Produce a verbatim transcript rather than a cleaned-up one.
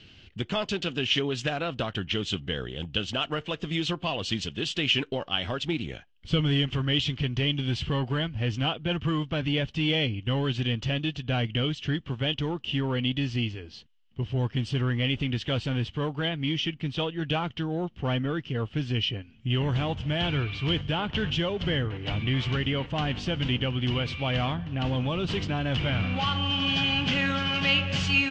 The content of this show is that of Doctor Joseph Berry and does not reflect the views or policies of this station or iHeartMedia. Some of the information contained in this program has not been approved by the F D A, nor is it intended to diagnose, treat, prevent, or cure any diseases. Before considering anything discussed on this program, you should consult your doctor or primary care physician. Your Health Matters with Doctor Joe Berry on News Radio five seventy W S Y R, now on one oh six point nine F M. One pill makes you